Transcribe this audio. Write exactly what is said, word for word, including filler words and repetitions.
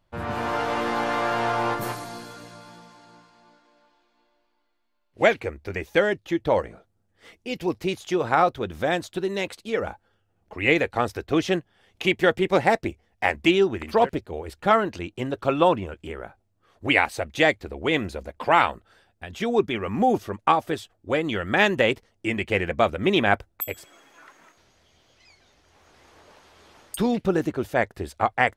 Welcome to the third tutorial. It will teach you how to advance to the next era, create a constitution, keep your people happy, and deal with it. Tropico is currently in the colonial era. We are subject to the whims of the crown, and you will be removed from office when your mandate, indicated above the minimap, expires. Two political factors are active.